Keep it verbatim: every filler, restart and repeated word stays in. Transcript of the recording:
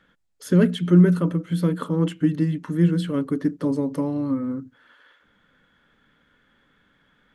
C'est vrai que tu peux le mettre un peu plus un cran, tu peux, il, il pouvait jouer sur un côté de temps en temps. euh,